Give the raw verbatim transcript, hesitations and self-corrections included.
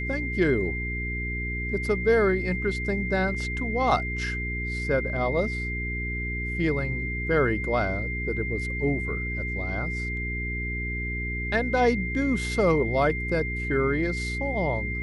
"Thank you. It's a very interesting dance to watch," said Alice, feeling very glad that it was over at last. "And I do so like that curious song.